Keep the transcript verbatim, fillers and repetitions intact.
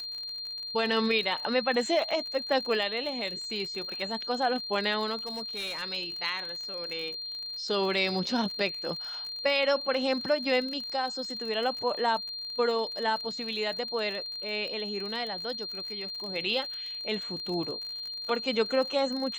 Bueno, mira, me parece espectacular el ejercicio, porque esas cosas los pone a uno como que a meditar sobre, sobre muchos aspectos. Pero, por ejemplo, yo en mi caso, si tuviera la, po- la, pro- la posibilidad de poder eh, elegir una de las dos, yo creo que yo escogería el futuro, porque yo creo que es mucho